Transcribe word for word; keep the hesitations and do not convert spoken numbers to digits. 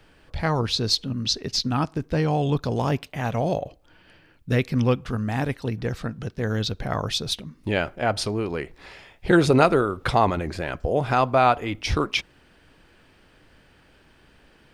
power systems, it's not that they all look alike at all. They can look dramatically different, but there is a power system. Yeah, absolutely. Here's another common example. How about a church?